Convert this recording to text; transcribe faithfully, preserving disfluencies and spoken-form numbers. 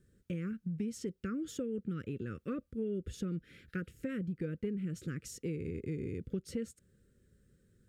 er visse dagsordner eller opråb, som retfærdiggør den her slags øh, øh, protest.